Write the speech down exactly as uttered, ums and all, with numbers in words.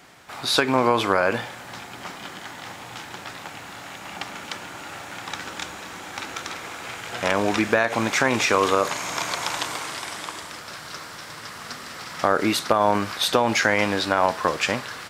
the signal goes red. And we'll be back when the train shows up. Our eastbound Stone train is now approaching.